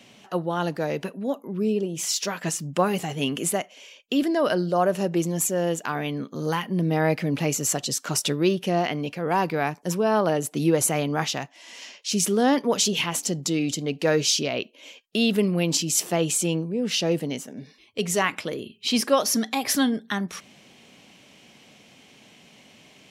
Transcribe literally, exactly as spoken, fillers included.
a while ago, but what really struck us both, I think, is that even though a lot of her businesses are in Latin America in places such as Costa Rica and Nicaragua, as well as the U S A and Russia, she's learnt what she has to do to negotiate, even when she's facing real chauvinism. Exactly. She's got some excellent and